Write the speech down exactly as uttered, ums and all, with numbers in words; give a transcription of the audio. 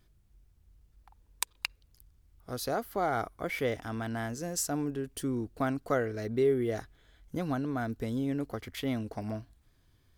Ɔsoafo a ɔhwɛ amanadze do tuu kwan kɔr Liberia nye hɔn mampanyin no kɔtwetwee nkɔmbɔ.